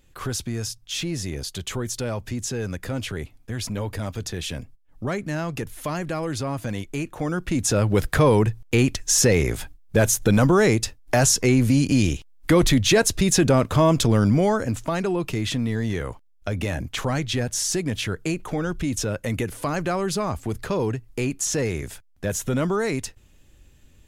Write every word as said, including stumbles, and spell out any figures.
Crispiest, cheesiest Detroit-style pizza in the country. There's no competition. Right now, get five dollars off any eight-corner pizza with code eight save. That's the number eight, S A V E. Go to jets pizza dot com to learn more and find a location near you. Again, try Jet's signature eight-corner pizza and get five dollars off with code eight save. That's the number eight,